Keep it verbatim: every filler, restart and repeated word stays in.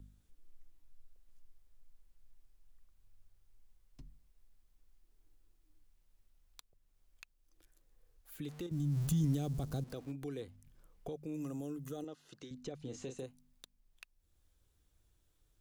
Filete nin di nya baka takun bole ko kun ngramon juana fite icha fiensese